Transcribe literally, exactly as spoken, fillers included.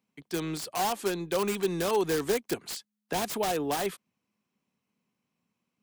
Victims often don't even know they're victims. That's why life